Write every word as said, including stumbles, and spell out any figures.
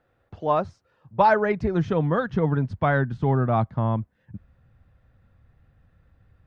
Plus, buy Ray Taylor Show merch over at inspired disorder dot com.